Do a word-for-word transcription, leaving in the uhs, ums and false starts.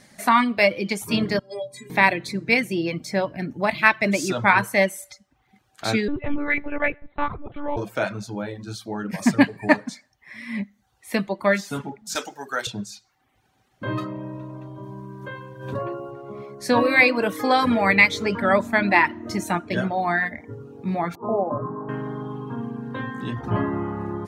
song, but it just seemed a little too fat or too busy until, and what happened that you Simple. processed to, I, and we were able to write the song with the roll. The fatness away and just worried about simple chords. Simple chords? Simple, simple progressions. So we were able to flow more and actually grow from that to something yeah. more, more full. Yeah.